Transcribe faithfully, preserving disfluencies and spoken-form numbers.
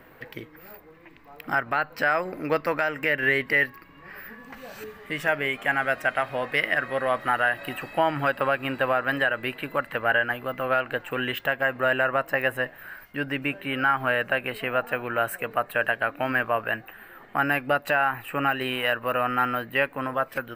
কি। আর বাচ্চাও গতকালকের রেটের হিসাবেই কেনা বেচাটা হবে, এরপরও আপনারা কিছু কম হয়তো বা কিনতে পারবেন যারা বিক্রি করতে পারে নাই। গতকালকে চল্লিশ টাকায় ব্রয়লার বাচ্চা গেছে, যদি বিক্রি না হয়ে থাকে সেই বাচ্চাগুলো আজকে পাঁচ ছয় টাকা কমে পাবেন। অনেক বাচ্চা সোনালি, এরপরে অন্যান্য যে কোনো বাচ্চা